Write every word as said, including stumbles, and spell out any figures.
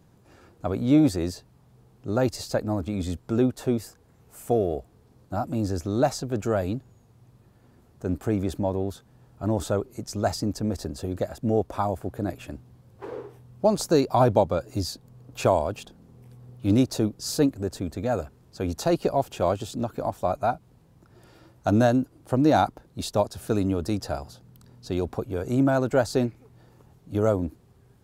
Now it uses, latest technology uses Bluetooth four. Now that means there's less of a drain than previous models, and also it's less intermittent, so you get a more powerful connection. Once the iBobber is charged, you need to sync the two together. So you take it off charge, just knock it off like that, and then from the app you start to fill in your details. So you'll put your email address in, your own